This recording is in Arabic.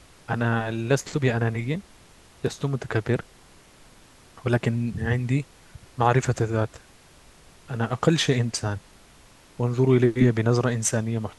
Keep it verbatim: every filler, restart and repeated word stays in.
أنا لست بأناني، لست متكبر، ولكن عندي معرفة ذات. أنا أقل شيء إنسان، وانظروا إلي بنظرة إنسانية محترمة.